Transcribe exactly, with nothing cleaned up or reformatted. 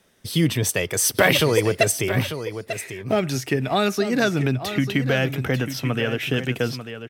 Huge mistake, especially with this team. Especially with this team. I'm just kidding. Honestly, it hasn't been too too bad compared to some of the other shit because